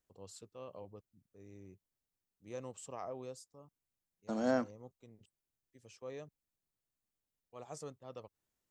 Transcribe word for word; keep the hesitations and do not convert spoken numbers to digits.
متوسطة أو بت... بي- بينمو بسرعة قوي يا اسطى. تمام. يعني ممكن خفيفة شوية، وعلى حسب انت هدفك.